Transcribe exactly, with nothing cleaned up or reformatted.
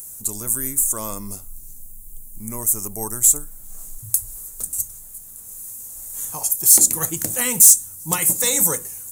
Delivery from north of the border, sir. Oh, this is great. Thanks. My favorite.